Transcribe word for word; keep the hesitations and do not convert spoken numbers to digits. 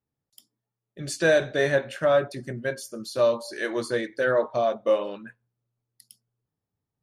Instead, they had tried to convince themselves it was a theropod bone.